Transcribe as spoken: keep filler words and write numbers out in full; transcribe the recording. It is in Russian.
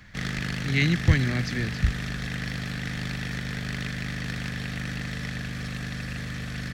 Я не понял ответ.